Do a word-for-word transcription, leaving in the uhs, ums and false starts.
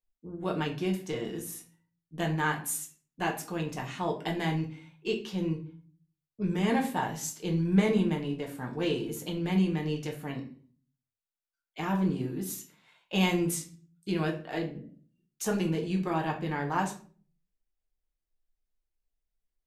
what my gift is, then that's that's going to help. And then it can manifest in many, many different ways, in many, many different avenues. And, you know, a, a, something that you brought up in our last